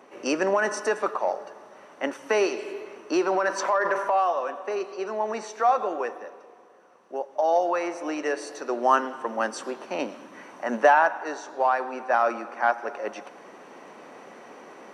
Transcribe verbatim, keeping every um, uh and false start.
even when it's difficult, and faith, even when it's hard to follow, and faith, even when we struggle with it, will always lead us to the one from whence we came. And that is why we value Catholic education.